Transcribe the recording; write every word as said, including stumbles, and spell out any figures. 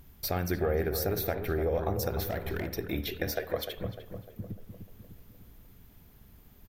assigns a grade of satisfactory or unsatisfactory to each essay question.